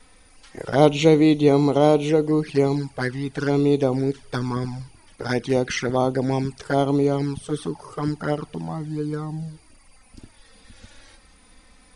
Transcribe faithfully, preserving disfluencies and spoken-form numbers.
Раджавидьям, раджагухьям, павитрамидам уттамам, пратьякшавагамам дхармьям, сусукхам картумавьям.